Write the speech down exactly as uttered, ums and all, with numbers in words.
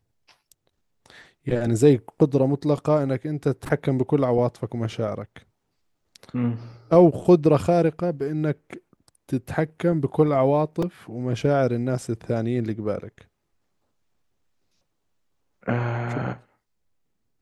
يعني زي قدرة مطلقة انك انت تتحكم بكل عواطفك ومشاعرك، مم. او قدرة خارقة بانك تتحكم بكل عواطف ومشاعر الناس الثانيين اللي قبالك. شو بدك؟ آه